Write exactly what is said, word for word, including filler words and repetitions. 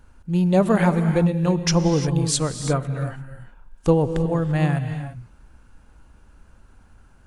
Me never having been in no trouble of any sort, Governor, though a poor man.